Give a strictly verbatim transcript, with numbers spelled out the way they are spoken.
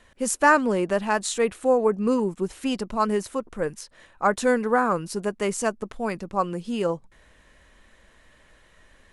His family that had straightforward moved with feet upon his footprints are turned round so that they set the point upon the heel.